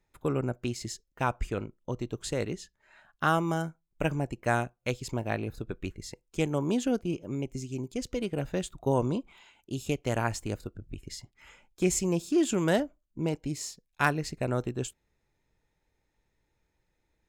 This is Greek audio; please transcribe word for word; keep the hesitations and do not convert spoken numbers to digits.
εύκολο να πείσεις κάποιον ότι το ξέρεις, άμα πραγματικά έχεις μεγάλη αυτοπεποίθηση. Και νομίζω ότι με τις γενικές περιγραφές του Κόμι είχε τεράστια αυτοπεποίθηση. Και συνεχίζουμε με τις άλλες ικανότητες του.